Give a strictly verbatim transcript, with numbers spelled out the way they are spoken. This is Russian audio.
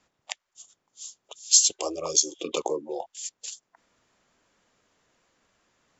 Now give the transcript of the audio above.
Степан Разин кто такой был?